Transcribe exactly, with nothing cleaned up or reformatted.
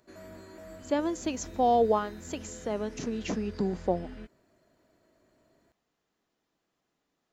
seven six four one six seven three three two four.